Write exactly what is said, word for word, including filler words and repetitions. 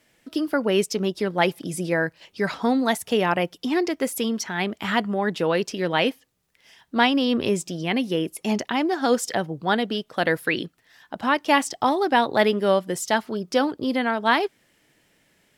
Looking for ways to make your life easier, your home less chaotic, and at the same time add more joy to your life? My name is Deanna Yates, and I'm the host of Wanna Be Clutter-Free, a podcast all about letting go of the stuff we don't need in our life